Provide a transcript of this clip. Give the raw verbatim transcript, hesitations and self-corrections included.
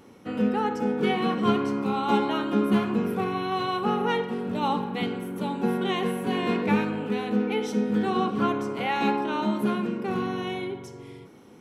Gott, der hat gar langsam gefallen, doch wenn's zum Fresse gangen ist, doch hat er grausam Geld.